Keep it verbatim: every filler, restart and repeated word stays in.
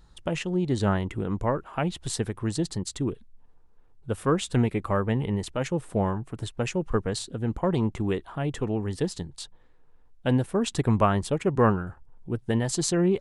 specially designed to impart high specific resistance to it. The first to make a carbon in a special form for the special purpose of imparting to it high total resistance, and the first to combine such a burner with the necessary